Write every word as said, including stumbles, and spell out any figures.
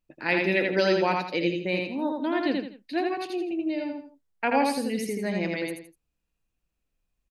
I didn't really watch anything. Well, no, I didn't. Did I watch anything new? I watched the new season of Handmaid's